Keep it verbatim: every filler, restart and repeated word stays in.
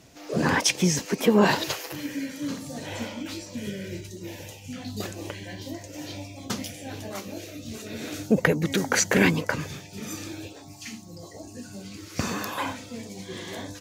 Очки запотевают. Такая бутылка с краником.